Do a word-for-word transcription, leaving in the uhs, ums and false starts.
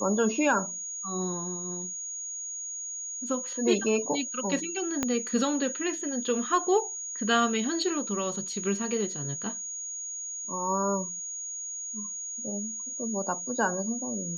완전 휴양. 어. 그래서 근데 이게 일단 꼭 그렇게 어. 생겼는데 그 정도의 플렉스는 좀 하고 그다음에 현실로 돌아와서 집을 사게 되지 않을까? 아. 어 네. 그것도 뭐 나쁘지 않은 생각이네요.